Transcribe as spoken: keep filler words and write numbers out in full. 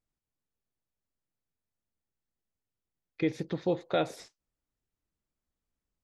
Porque se tu for ficar